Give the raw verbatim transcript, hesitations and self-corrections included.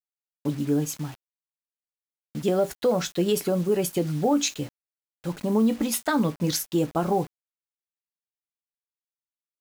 — удивилась мать. «Дело в том, что если он вырастет в бочке, то к нему не пристанут мирские пороки».